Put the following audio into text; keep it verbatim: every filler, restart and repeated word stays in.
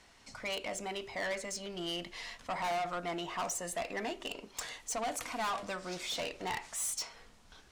create as many pairs as you need for however many houses that you're making. So let's cut out the roof shape next.